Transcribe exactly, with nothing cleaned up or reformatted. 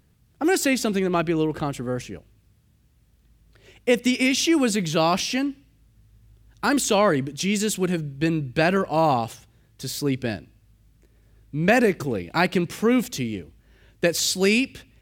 I'm going to say something that might be a little controversial. If the issue was exhaustion, I'm sorry, but Jesus would have been better off to sleep in. Medically, I can prove to you that sleep